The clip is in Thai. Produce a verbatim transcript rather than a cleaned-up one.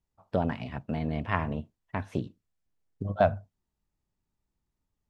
ตัวไหนครับในในภาคนี้ภาคสี่ดูแบบ